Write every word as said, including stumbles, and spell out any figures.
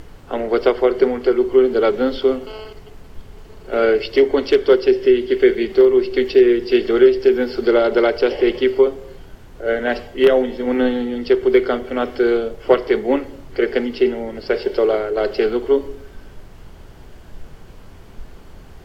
Am învățat foarte multe lucruri de la dânsul. Știu conceptul acestei echipe, viitorul, știu ce ce își dorește dânsul de la, de la această echipă. Ei au un, un început de campionat foarte bun. Cred că nici ei nu, nu se așteptau la, la acest lucru.